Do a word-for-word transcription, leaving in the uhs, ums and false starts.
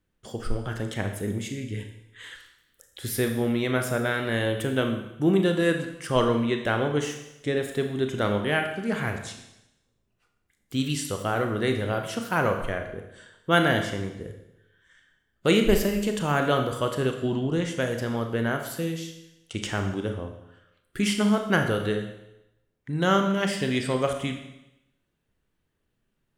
خب شما قطعا کنسل میشی دیگه. تو سومیه مثلا چه میدونم بو میداده، چهارمیه دماغش گرفته بوده تو دماغی حرف داده یا هرچی، دویست تا قرار رو دیت قبلشو خراب کرده و نشنیده. و یه پسری که تا الان به خاطر غرورش و اعتماد به نفسش که کم بوده ها پیشنهاد نداده، نم نشنیده. شما وقتی